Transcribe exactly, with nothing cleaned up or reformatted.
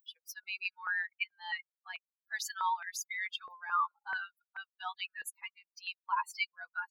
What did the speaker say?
relationship. So maybe more in the like personal or spiritual realm of, of building those kind of deep, lasting, robust